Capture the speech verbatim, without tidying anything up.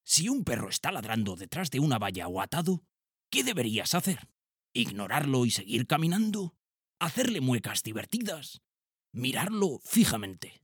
Si un perro está ladrando detrás de una valla o atado, ¿qué deberías hacer? ¿Ignorarlo y seguir caminando? ¿Hacerle muecas divertidas? Mirarlo fijamente.